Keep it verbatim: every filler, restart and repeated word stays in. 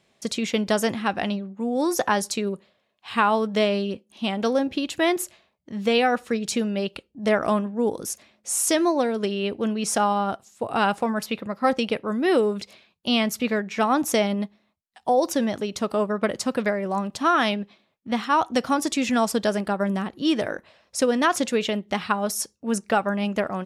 Constitution doesn't have any rules as to how they handle impeachments. They are free to make their own rules. Similarly, when we saw uh, former Speaker McCarthy get removed and Speaker Johnson ultimately took over, but it took a very long time, the House, the Constitution also doesn't govern that either. So in that situation, the House was governing their own